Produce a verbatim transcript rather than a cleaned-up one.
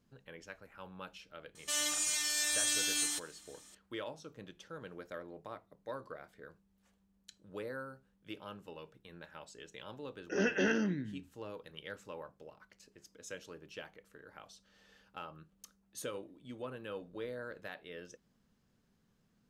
and exactly how much of it needs to happen. That's what this report is for. We also can determine with our little bar, bar graph here where the envelope in the house is. The envelope is where the heat flow and the airflow are blocked. It's essentially the jacket for your house. Um, so you want to know where that is.